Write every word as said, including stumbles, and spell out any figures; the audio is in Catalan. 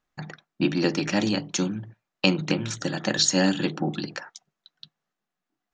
Bibliotecari adjunt en temps de la Tercera República.